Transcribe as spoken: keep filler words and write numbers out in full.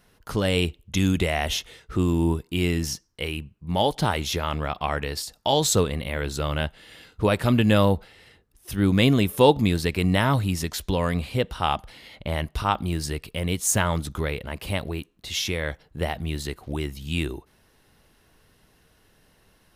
Clay Dudash, who is a multi-genre artist, also in Arizona, who I come to know through mainly folk music, and now he's exploring hip-hop and pop music, and it sounds great, and I can't wait to share that music with you.